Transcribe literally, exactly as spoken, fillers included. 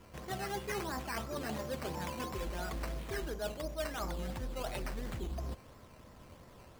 它这个绣华纱布呢，它是非常特别的，袖子的部分呢，我们是做 X 字体。